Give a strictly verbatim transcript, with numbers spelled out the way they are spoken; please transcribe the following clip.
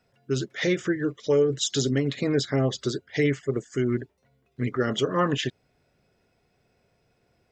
Does it pay for your clothes? Does it maintain this house? Does it pay for the food? And he grabs her arm and she